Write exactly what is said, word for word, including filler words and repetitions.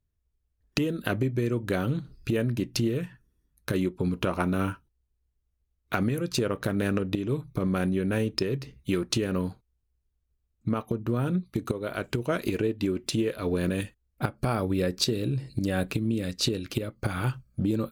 tin abi bedo gang pien gitye ka yubo mutokana. Amito cito ka neno odilo pa Man United i otieno. Mako dwan pi gogo atuka i redio tye awene apar wi acel nya ki mia acel ki apar bino